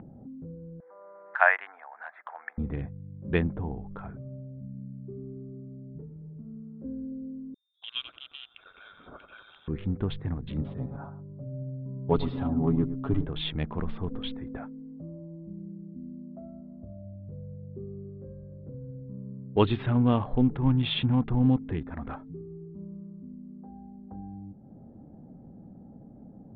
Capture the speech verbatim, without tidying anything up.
帰りに同じコンビニで弁当を買う。部品としての人生がおじさんをゆっくりと絞め殺そうとしていた。おじさんは本当に死のうと思っていたのだ。